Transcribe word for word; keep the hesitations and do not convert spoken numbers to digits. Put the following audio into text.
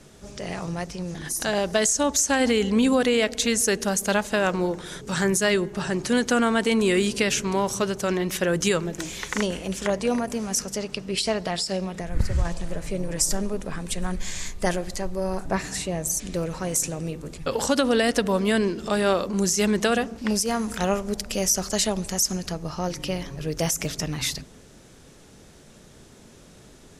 آمدیم به حساب سیر علمی واره یک چیز تو از طرف امو پهنزه و پهنتونتان آمدین یا ای که شما خودتان انفرادی آمدین؟ نه انفرادی آمدیم از خاطر که بیشتر درسای ما در رابطه با اتنوگرافی نورستان بود و همچنان در رابطه با بخشی از دوره‌های اسلامی بود. خود ولایت بامیان آیا موزیم داره؟ موزیم قرار بود که ساخته شه متأسفانه تا به حال که روی دست گرفته نشده.